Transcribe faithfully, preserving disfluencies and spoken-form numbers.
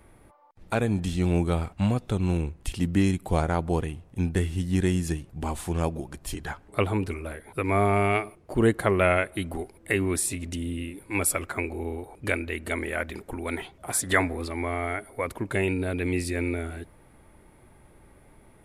aran diyinga matanu tiliberi kwara borai inda hijirai zai ba funa gogite da alhamdulillah zama kure kala igo aiwo sigdi masal kango gande game yadin kulwane as jambo zama wat kulkan na da mizian